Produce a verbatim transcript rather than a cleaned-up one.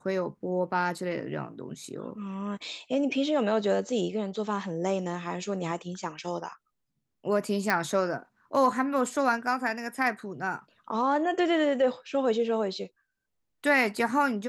会有波疤之类的这种东西哦。哦，哎，你平时有没有觉得自己一个人做饭很累呢？还是说你还挺享受的？我挺享受的哦，还没有说完刚才那个菜谱呢。哦，那对对对对对，说回去说回去。对，然后你就